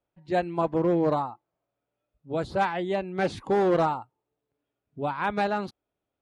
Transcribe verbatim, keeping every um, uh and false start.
حجا مبرورا وسعيا مشكورا وعملا